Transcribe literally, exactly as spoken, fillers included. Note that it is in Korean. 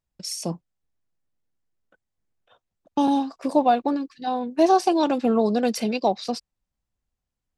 됐어. 아, 그거 말고는 그냥 회사 생활은 별로 오늘은 재미가 없었어.